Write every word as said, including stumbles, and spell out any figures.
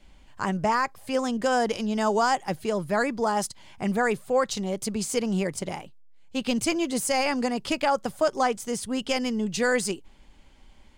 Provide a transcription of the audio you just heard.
I'm back feeling good, and you know what? I feel very blessed and very fortunate to be sitting here today. He continued to say, I'm going to kick out the footlights this weekend in New Jersey.